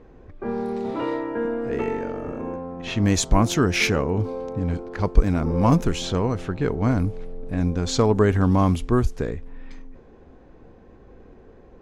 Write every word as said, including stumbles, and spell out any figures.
a uh, she may sponsor a show in a couple in a month or so, I forget when, and uh, celebrate her mom's birthday.